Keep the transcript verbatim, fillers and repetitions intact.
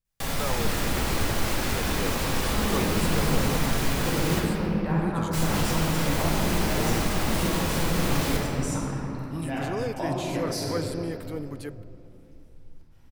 Не желает ли, черт возьми, кто-нибудь...